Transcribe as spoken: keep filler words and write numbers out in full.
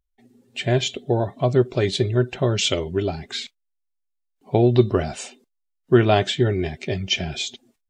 chest or other place in your torso relax. Hold the breath. Relax your neck and chest.